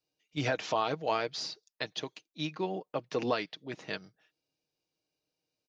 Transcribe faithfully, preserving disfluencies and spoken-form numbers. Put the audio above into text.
He had five wives, and took eagle of delight with him.